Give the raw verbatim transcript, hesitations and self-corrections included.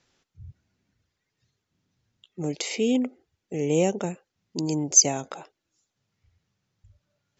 мультфильм лего ниндзяго